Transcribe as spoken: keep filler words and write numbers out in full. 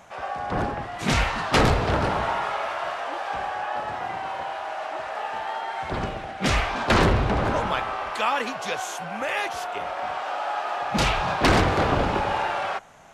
Oh my God, he just smashed it.